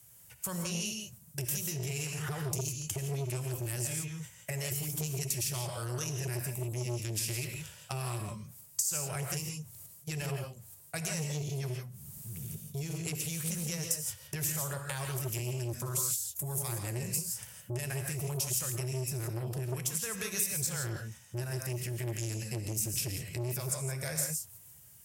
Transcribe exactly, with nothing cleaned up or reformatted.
For me, the key to the game, how deep can we go with Nezu? And if we can get to Shaw early, then I think we'll be in good shape. Um, so I think, you know, again, you, you, you if you can get their starter out of the game in the first four or five innings, then I think once you start getting into their bullpen, which is their biggest concern, then I think you're going to be in, in decent shape. Any thoughts on that, guys?